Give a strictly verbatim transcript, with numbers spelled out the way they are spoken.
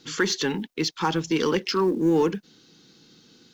Friston is part of the electoral ward